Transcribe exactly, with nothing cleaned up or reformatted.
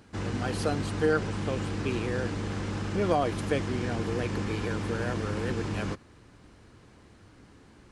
My son's spirit was supposed to be here. We've always figured, you know, the lake would be here forever. It would never.